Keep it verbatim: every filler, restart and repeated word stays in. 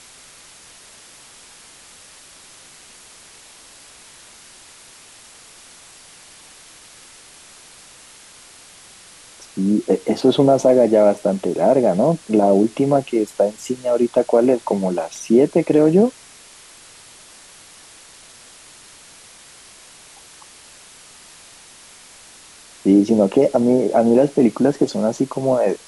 Y eh, eso es una saga ya bastante larga, ¿no? La última que está en cine ahorita, ¿cuál es? Como las siete, creo yo. Sí, sino que a mí, a mí las películas que son así como de,